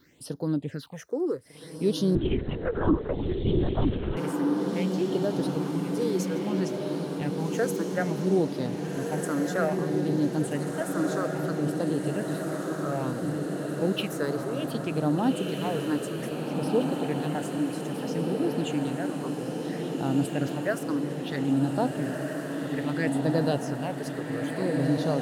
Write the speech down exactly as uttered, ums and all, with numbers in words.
церковно-приходской школы, и очень интересная программа библиотеки, да, то есть как бы у людей есть возможность э, поучаствовать прямо в уроке конца начала, вернее, конца девятнадцатого, начала двадцатого столетия, да, то есть э, поучиться арифметике, грамматике, да, узнать какие-то слов, которые для нас имеют сейчас совсем другое значение, да, ну, а на старославянском они звучали именно так, и предлагается догадаться, да, то есть как бы, что обозначало